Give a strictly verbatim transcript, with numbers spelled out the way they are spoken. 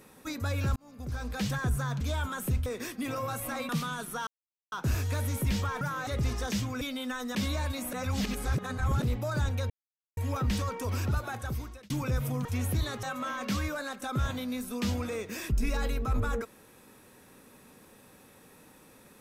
Kuiba ila Mungu kankataza. Gema sike nilowasaidia maza. Kazi sipara cheti cha shuleni na nyambia ni seluki sana na wani bora angekuwa mtoto. Baba tafute tule furti sina cha maadui wanatamani nizulule. Tiari bambado